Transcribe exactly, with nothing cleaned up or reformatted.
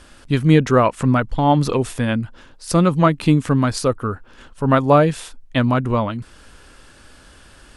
Give me a draught from thy palms, O Finn, son of my king, from my succor, for my life and my dwelling.